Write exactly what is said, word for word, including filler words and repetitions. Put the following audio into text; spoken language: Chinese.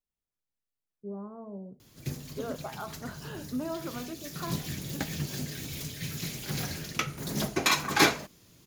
哇哦，有点白啊，没有什么，就是它。